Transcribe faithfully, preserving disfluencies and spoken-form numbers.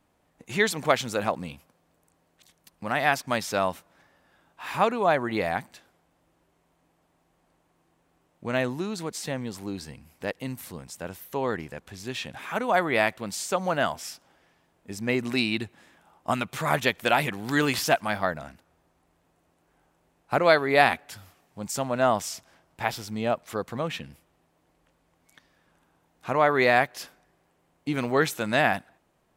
Here's some questions that help me. When I ask myself, how do I react when I lose what Samuel's losing, that influence, that authority, that position? How do I react when someone else is made lead on the project that I had really set my heart on? How do I react when someone else passes me up for a promotion? How do I react, even worse than that,